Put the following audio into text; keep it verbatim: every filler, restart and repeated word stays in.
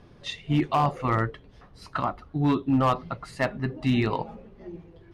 He offered, Scott would not accept the deal.